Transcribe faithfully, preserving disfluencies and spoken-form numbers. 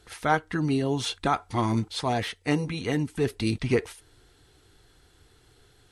factormeals.com slash NBN50 to get